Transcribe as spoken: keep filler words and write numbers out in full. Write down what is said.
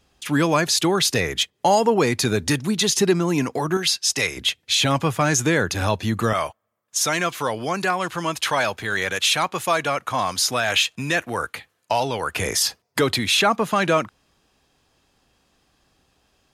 real-life store stage, all the way to the did we just hit a million orders stage. Shopify's there to help you grow. Sign up for a one dollar per month trial period at shopify.com slash network, all lowercase. Go to Shopify dot com.